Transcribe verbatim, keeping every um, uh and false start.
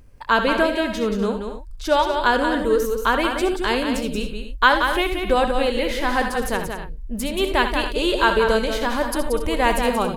আবেদনের জন্য চং আরুলডোস আরেকজন আইনজীবী আলফ্রেড ডডওয়েলের সাহায্য চান, যিনি তাকে এই আবেদনে সাহায্য করতে রাজি হন।